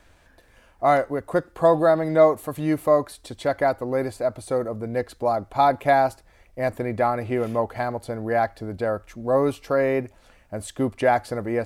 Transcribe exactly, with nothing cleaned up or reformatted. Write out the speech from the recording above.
All right, we have a quick programming note for you folks to check out the latest episode of the Knicks Blog podcast. Anthony Donahue and Moke Hamilton react to the Derrick Rose trade, and Scoop Jackson of E S